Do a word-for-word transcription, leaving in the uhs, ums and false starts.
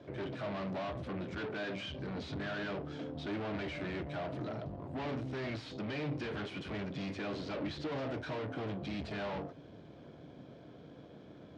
could come unlocked from the drip edge in the scenario, so you want to make sure you account for that. One of the things, the main difference between the details is that we still have the color-coded detail